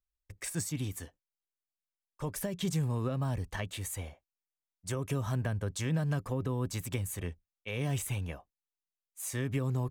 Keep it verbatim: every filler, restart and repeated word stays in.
X シリーズ。国際基準を上回る耐久性、状況判断と柔軟な行動を実現する エーアイ 制御。数秒の